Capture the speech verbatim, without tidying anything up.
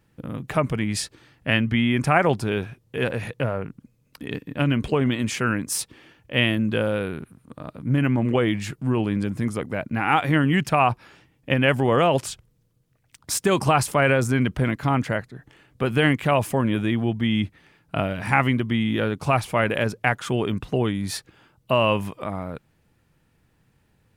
uh, companies and be entitled to uh, uh, unemployment insurance and uh, uh, minimum wage rulings and things like that. Now, out here in Utah and everywhere else, still classified as an independent contractor. But there in California, they will be uh, having to be uh, classified as actual employees of uh,